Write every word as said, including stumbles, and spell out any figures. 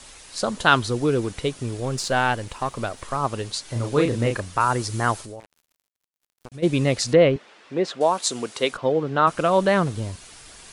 Sometimes the widow would take me one side and talk about Providence in a way to make a body's mouth water. Maybe next day, Miss Watson would take hold and knock it all down again.